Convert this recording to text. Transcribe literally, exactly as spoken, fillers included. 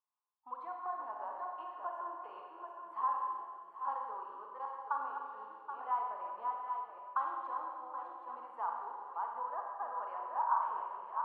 मुजफ्फरनगर इथपासून ते झांसी, हरदोई, अमेठी, रायबरेली आणि जौनपुर, मिर्जापूर व गोरखपुरपर्यंत आहे.